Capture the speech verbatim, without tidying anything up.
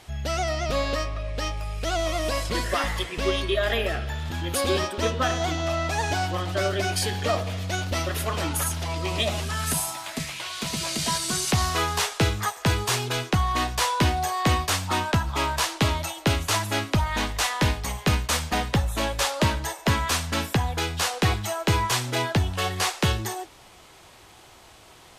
The party people in the area, let's go into the party. Gorontalo Remixer Club performance remix.